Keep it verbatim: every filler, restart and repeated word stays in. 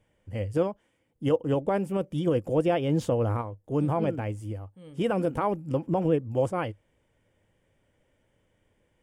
嘿，所以有有关什么诋毁国家元首啦、吼军方的代志啊，迄当阵头拢拢会无啥。